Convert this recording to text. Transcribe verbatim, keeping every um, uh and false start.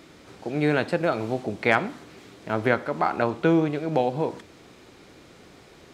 cũng như là chất lượng vô cùng kém. À, việc các bạn đầu tư những cái bộ hộp